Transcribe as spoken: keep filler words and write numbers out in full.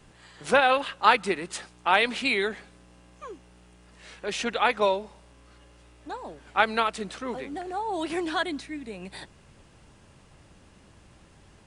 Well, I did it. I am here. Hmm. Uh, should I go? No. I'm not intruding. Uh, no, no, you're not intruding.